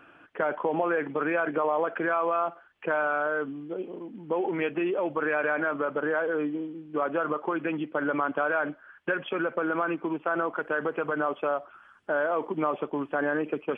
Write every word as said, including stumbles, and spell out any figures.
کە کۆمەڵێک بڕیار گەڵاڵە کراوە کە بەو ئومێدەی ئەو بڕیارانە بە دوجار بە کۆی دەنگی پەرلەمانتاران دەربچێت لە پەرلەمانی کوردستانەوە کە تایبەتە بە ناوچە ئەو ناوچە کوردستانیانەی کە